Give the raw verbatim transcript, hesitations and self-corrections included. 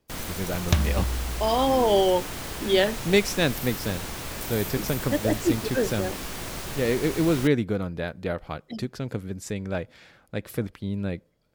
because I'm a male. Oh, yes. Makes sense, makes sense. So it took some convincing, took good, some... Yeah, yeah it, it was really good on that their part. It took some convincing, like, like Philippine, like,